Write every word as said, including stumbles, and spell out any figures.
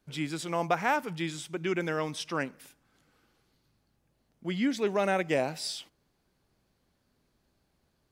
Jesus and on behalf of Jesus, but do it in their own strength. We usually run out of gas.